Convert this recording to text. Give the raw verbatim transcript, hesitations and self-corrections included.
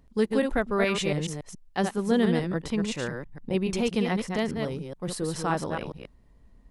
Liquid preparations, as the liniment or tincture, may be taken accidentally or suicidally.